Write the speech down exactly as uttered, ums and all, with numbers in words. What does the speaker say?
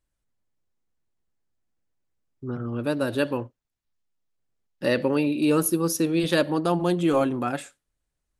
Não, é verdade, é bom. É bom, e, e antes de você vir, já é bom dar um banho de óleo embaixo.